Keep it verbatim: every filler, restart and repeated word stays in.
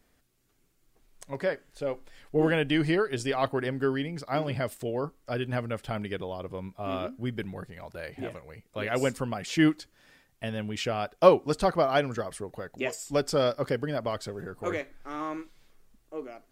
Okay, so what we're going to do here is the awkward Imgur readings. I only have four. I didn't have enough time to get a lot of them. Uh, mm-hmm. We've been working all day, yeah. haven't we? Like yes. I went from my shoot, and then we shot. Oh, let's talk about item drops real quick. Yes. Let's. Uh, okay, bring that box over here, Corey. Okay. Um. Oh God.